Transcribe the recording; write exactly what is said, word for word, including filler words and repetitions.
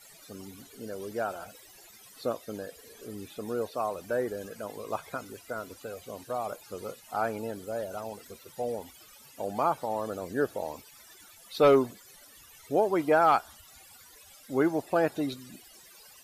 some, you know, we got a something that some real solid data, and it don't look like I'm just trying to sell some product, because I ain't into that. I want it to perform on my farm and on your farm. So what we got, we will plant these